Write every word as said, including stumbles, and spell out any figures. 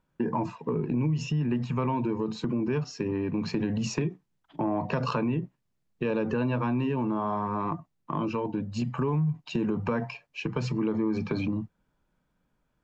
Et en, euh, nous, ici, l'équivalent de votre secondaire, c'est donc c'est le lycée en quatre années. Et à la dernière année, on a un, un genre de diplôme qui est le bac. Je ne sais pas si vous l'avez aux États-Unis.